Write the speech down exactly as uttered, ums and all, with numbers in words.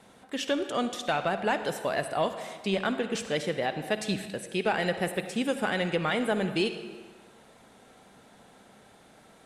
Gestimmt und dabei bleibt es vorerst auch. Die Ampelgespräche werden vertieft. Es gebe eine Perspektive für einen gemeinsamen Weg